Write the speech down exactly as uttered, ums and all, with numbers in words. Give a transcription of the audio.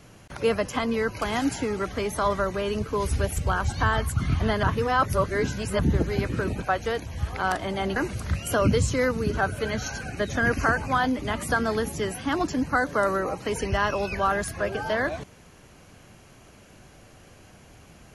We have a ten year plan to replace all of our wading pools with splash pads, and then uh, we have to reapprove the budget uh, in any room. So this year we have finished the Turner Park one. Next on the list is Hamilton Park, where we're replacing that old water spigot there.